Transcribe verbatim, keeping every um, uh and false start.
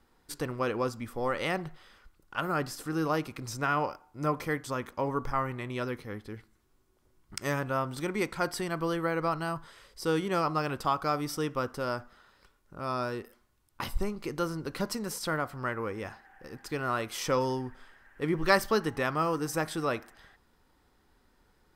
than what it was before, and I don't know, I just really like it because now no character's like overpowering any other character. And um, there's gonna be a cutscene, I believe, right about now. So you know, I'm not gonna talk obviously, but uh, uh, I think it doesn't. The cutscene doesn't start out from right away. Yeah, it's gonna like show. If you guys played the demo, this is actually like